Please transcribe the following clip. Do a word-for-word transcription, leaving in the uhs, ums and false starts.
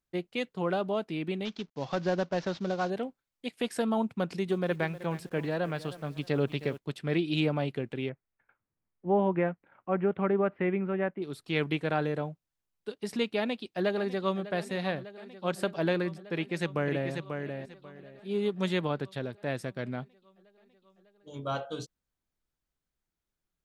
देखिए, थोड़ा बहुत ये भी नहीं कि बहुत ज़्यादा पैसा उसमें लगा दे रहा हूँ। एक फ़िक्स अमाउंट मंथली जो मेरे बैंक अकाउंट से कट जा रहा है, मैं सोचता हूँ कि चलो ठीक है, कुछ मेरी ईएमआई कट रही है, वो हो गया। और जो थोड़ी बहुत सेविंग्स हो जाती है उसकी एफडी करा ले रहा हूँ। तो इसलिए क्या है ना कि अलग अलग जगहों में पैसे हैं और सब अलग अलग तरीके से बढ़ रहे हैं बढ़ रहे हैं ये मुझे बहुत अच्छा लगता है ऐसा करना। नहीं, बात तो